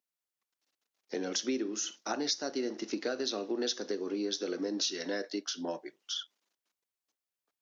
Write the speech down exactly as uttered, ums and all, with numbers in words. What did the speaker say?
En els virus han estat identificades algunes categories d'elements genètics mòbils.